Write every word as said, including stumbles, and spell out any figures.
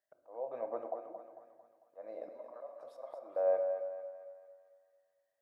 هو موجود وكله يعني المكرونات بصراحة ال-